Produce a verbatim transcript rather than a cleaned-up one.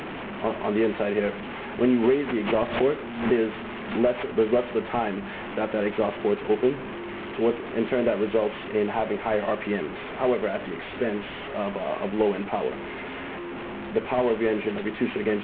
on, on the inside here. When you raise the exhaust port, there's less there's less of the time that that exhaust port's open. So what, in turn, that results in having higher R P Ms, however, at the expense of, uh, of low-end power. The power of your engine, of your two-stroke engine,